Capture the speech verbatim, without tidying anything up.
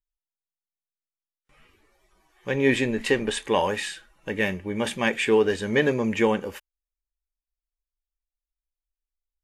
When using the timber splice, again we must make sure there's a minimum joint of